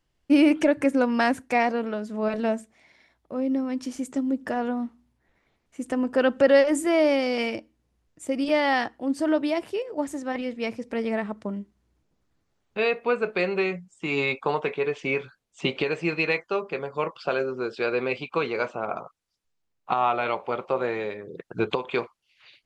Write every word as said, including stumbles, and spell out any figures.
Sí, creo que es lo más caro, los vuelos. Uy, no manches, sí está muy caro. Sí está muy caro, pero es de... ¿Sería un solo viaje o haces varios viajes para llegar a Japón? Eh, pues depende si cómo te quieres ir. Si quieres ir directo, qué mejor, pues sales desde Ciudad de México y llegas a, al aeropuerto de, de Tokio.